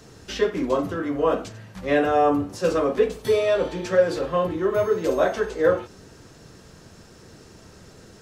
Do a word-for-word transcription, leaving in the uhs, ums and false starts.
Shippy one thirty-one, and um, says, I'm a big fan of Do Try This at Home. Do you remember the electric air